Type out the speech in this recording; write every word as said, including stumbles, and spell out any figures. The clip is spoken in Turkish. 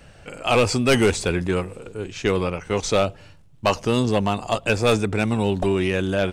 arasında gösteriliyor şey olarak. Yoksa baktığın zaman esas depremin olduğu yerler